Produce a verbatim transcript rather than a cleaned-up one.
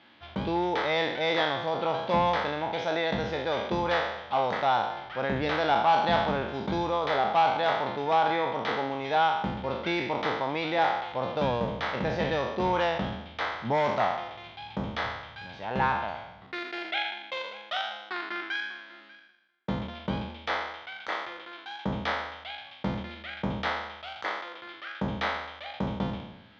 tú, él, ella, nosotros, todos tenemos que salir este siete de octubre a votar por el bien de la patria, por el futuro de la patria, por tu barrio, por tu comunidad, por ti, por tu familia, por todo. Este siete de octubre, vota. No seas lata.